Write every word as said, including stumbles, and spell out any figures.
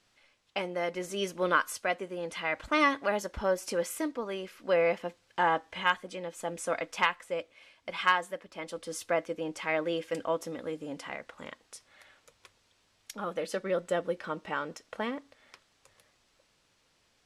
and the disease will not spread through the entire plant, whereas opposed to a simple leaf, where if a, a pathogen of some sort attacks it, it has the potential to spread through the entire leaf and ultimately the entire plant. Oh, there's a real doubly compound plant.